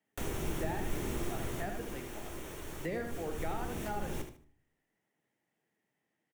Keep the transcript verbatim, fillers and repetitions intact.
That is a heavenly one. Therefore, God is not ashamed